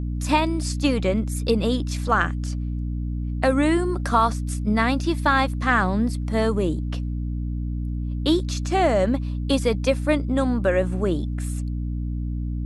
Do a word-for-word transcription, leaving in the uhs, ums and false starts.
ten students in each flat. A room costs ninety-five pounds per week. Each term is a different number of weeks.